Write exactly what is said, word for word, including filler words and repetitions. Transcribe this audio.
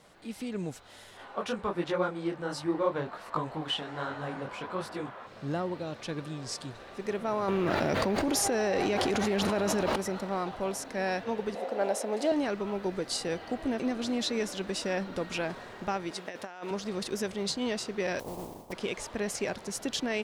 i filmów, o czym powiedziała mi jedna z jurorek w konkursie na najlepszy kostium, Laura Czerwiński. Wygrywałam konkursy, jak i również dwa razy reprezentowałam Polskę. Mogą być wykonane samodzielnie albo mogą być kupne i najważniejsze jest, żeby się dobrze bawić. Ta możliwość uzewnętrznienia siebie, takiej ekspresji artystycznej